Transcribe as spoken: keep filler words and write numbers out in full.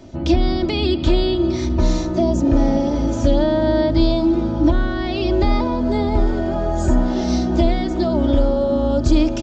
Can't be king, there's method in my madness. There's no logic.